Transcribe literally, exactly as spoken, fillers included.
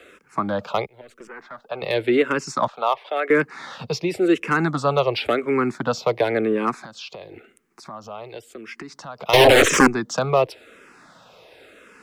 von der Krankenhausgesellschaft N R W heißt es auf Nachfrage, es ließen sich keine besonderen Schwankungen für das vergangene Jahr feststellen. Zwar seien es zum Stichtag einunddreißigsten Dezember